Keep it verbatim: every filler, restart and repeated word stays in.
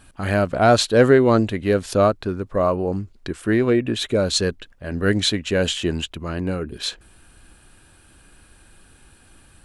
I have asked everyone to give thought to the problem, to freely discuss it, and bring suggestions to my notice.